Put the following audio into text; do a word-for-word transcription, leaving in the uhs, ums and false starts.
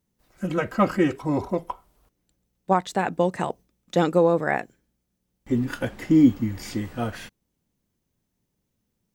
Watch that bull kelp. Don't go over it.